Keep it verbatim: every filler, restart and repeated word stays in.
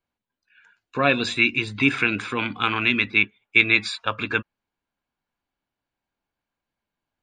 Privacy is different from anonymity in its applicability.